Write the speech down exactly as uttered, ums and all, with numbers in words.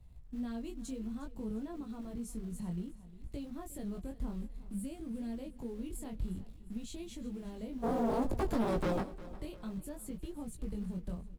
नावीत जेव्हा कोरोना महामारी सुरू झाली तेव्हा सर्वप्रथम जे रुग्णालय कोविडसाठी विशेष रुग्णालय म्हणून नियुक्त करण्यात आले ते आमचं सिटी हॉस्पिटल होतं।